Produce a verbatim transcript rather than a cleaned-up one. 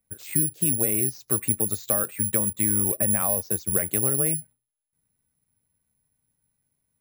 two key ways for people to start who don't do analysis regularly.